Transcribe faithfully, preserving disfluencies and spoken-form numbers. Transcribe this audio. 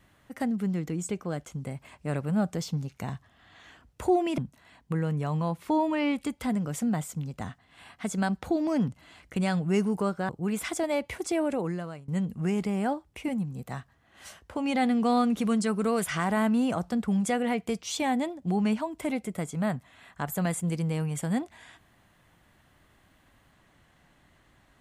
하는 분들도 있을 것 같은데 여러분은 어떠십니까? 폼이 물론 영어 폼을 뜻하는 것은 맞습니다. 하지만 폼은 그냥 외국어가 우리 사전에 표제어로 올라와 있는 외래어 표현입니다. 폼이라는 건 기본적으로 사람이 어떤 동작을 할 때 취하는 몸의 형태를 뜻하지만 앞서 말씀드린 내용에서는